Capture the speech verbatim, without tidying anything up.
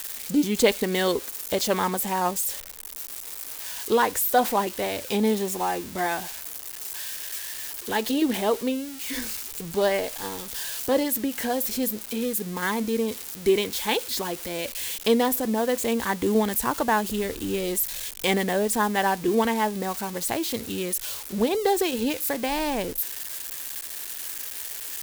Did you check the milk at your mama's house? Like, stuff like that. And it's just like, bruh, like, can you help me? But um but it's because his his mind didn't didn't change like that. And that's another thing I do want to talk about here is, and another time that I do want to have a male conversation is, when does it hit for dads?